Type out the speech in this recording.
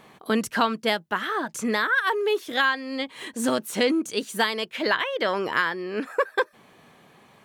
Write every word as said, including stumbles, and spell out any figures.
Und kommt der Bart nah an mich ran, so zünd ich seine Kleidung an.